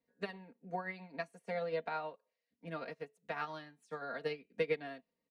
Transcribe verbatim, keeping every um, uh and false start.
than worrying necessarily about, you know, if it's balanced or are they, they going to